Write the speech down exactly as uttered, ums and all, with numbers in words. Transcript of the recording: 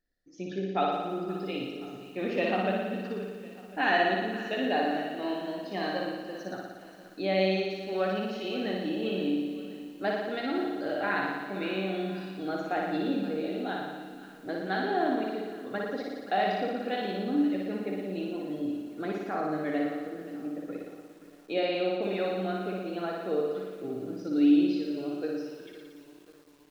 Sentindo falta dos nutrientes, assim, que eu gerava muito. Ah, era muito industrializado, né? Não, não tinha nada muito tradicional. E aí, tipo, Argentina ali. Mas também não. Ah, comer um, umas farritas e olha lá. Mas nada muito. Mas acho que, acho que eu fui pra Lima. Eu fiquei um tempo em Lima, um- uma escala, na verdade, porque muita coisa. E aí eu comi algumas coisinhas lá que outra, tipo, um sanduíche, algumas coisas assim.